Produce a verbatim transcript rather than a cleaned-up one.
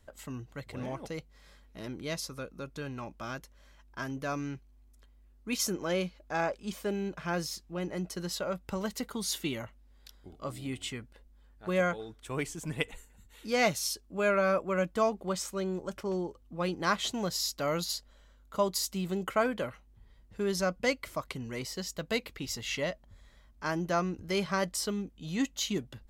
from Rick and wow. Morty. Um, yeah, so they're, they're doing not bad. And um, recently, uh, Ethan has went into the sort of political sphere Ooh. of YouTube. That's where, a bold choice, isn't it? Yes, where a, where a dog-whistling little white nationalist stirs called Steven Crowder, who is a big fucking racist, a big piece of shit. And um, they had some YouTube